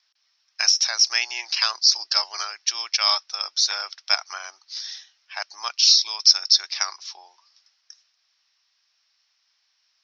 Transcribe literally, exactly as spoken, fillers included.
As Tasmanian Council Governor George Arthur observed, Batman had much slaughter to account for.